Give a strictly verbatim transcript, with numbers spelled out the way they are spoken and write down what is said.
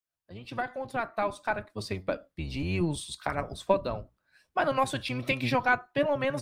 A gente vai contratar os caras que você pediu, os, os caras, os fodão. Mas no nosso time tem que jogar pelo menos